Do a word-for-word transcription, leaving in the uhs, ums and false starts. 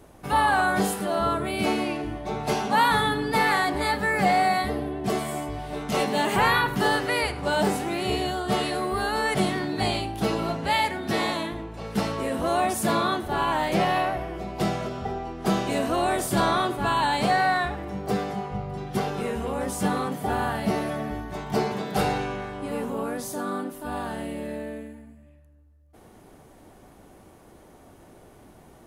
For a story, one that never ends. If the half of it was real, it wouldn't make you a better man. Your horse on fire, your horse on fire, your horse on fire, your horse on fire.